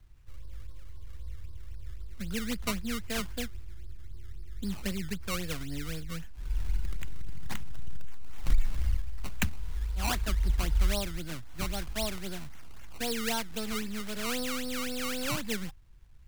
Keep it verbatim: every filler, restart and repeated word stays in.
Gurbi tahmin ederse insan bir kayır olmayı Atak ki parçalar bile, zabar par bile, seyyar döneyini vere demiş.